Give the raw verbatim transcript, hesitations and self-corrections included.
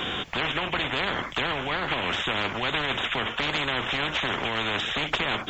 There's nobody there. They're a warehouse. Uh, whether it's for feeding our future or the C CAP